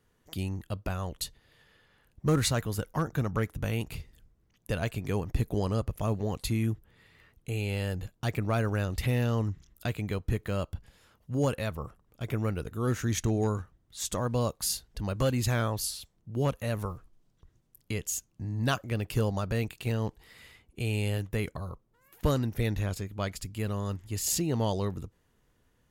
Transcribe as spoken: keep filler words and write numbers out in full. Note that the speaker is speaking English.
about motorcycles that aren't going to break the bank, that I can go and pick one up if I want to, and I can ride around town. I can go pick up whatever. I can run to the grocery store, Starbucks, to my buddy's house, whatever. It's not going to kill my bank account, and they are fun and fantastic bikes to get on. You see them all over the